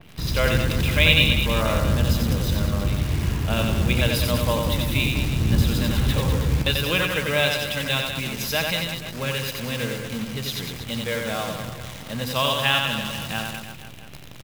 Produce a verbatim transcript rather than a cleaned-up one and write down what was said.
started training for our medicine wheel ceremony, um, we had a snowfall of two feet, and this was in October. As the winter progressed, it turned out to be the second wettest winter in history in Bear Valley. And this all happened after